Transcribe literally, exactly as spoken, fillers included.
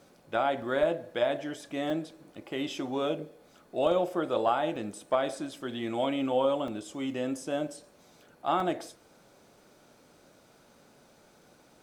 dyed red, badger skins, acacia wood, oil for the light, and spices for the anointing oil and the sweet incense, onyx